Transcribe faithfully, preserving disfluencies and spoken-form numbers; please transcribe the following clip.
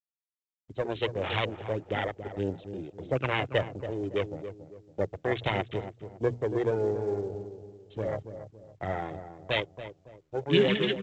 It's almost like a hiding like that up the game speed. The second half felt completely different. But the first half just looked a little slow. Uh, but hopefully,